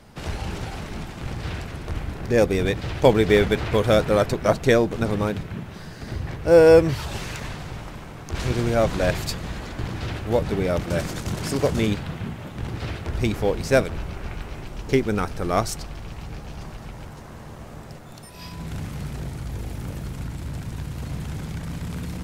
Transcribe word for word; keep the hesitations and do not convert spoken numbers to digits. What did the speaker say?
They'll be a bit, probably be a bit butthurt that I took that kill, but never mind. Um, what do we have left? What do we have left? Still got me P forty-seven. Keeping that to last.